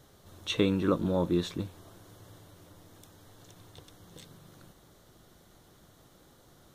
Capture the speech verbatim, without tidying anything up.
change a lot more obviously.